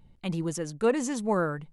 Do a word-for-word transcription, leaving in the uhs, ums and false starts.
and he was as good as his word.